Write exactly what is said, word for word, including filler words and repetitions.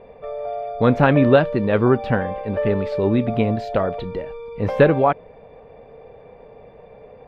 One time he left and never returned, and the family slowly began to starve to death. Instead of watching